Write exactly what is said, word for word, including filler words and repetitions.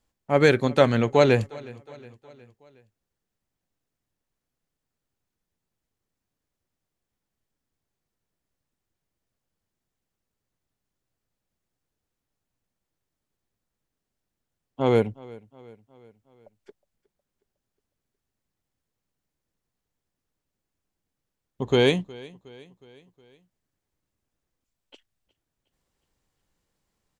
A ver, contámelo, ¿cuál es? A ver. Ok.